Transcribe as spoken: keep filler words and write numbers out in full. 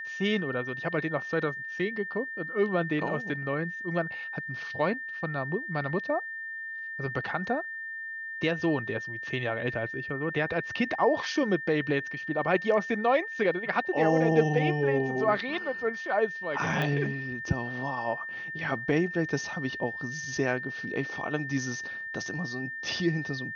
zehn oder so. Und ich habe halt den aus zwanzig zehn geguckt und irgendwann den aus Oh. den neunzig. Irgendwann hat ein Freund von der Mu meiner Mutter, also ein Bekannter, der Sohn, der ist irgendwie zehn Jahre älter als ich oder so, der hat als Kind auch schon mit Beyblades gespielt, aber halt die aus den neunzigern. Deswegen hatte der ohne Ende Beyblades und so Oh. Arenen und so ein Scheiß voll geil. Alter, wow. Ja, Beyblade, das habe ich auch sehr gefühlt. Ey, vor allem dieses, dass immer so ein Tier hinter so einem